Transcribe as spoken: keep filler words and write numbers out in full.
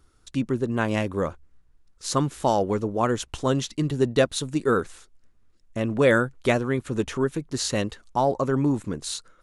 deeper than Niagara. Some fall where the waters plunged into the depths of the earth, and where, gathering for the terrific descent, all other movements,